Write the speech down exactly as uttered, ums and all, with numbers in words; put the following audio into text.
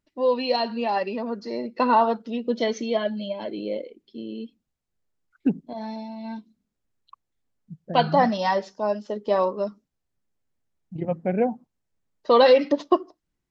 वो भी याद नहीं आ रही है मुझे, कहावत भी कुछ ऐसी याद नहीं आ रही है कि अ, पता नहीं यार, इसका आंसर क्या होगा। गिव अप कर रहे हो? थोड़ा हिंट दो।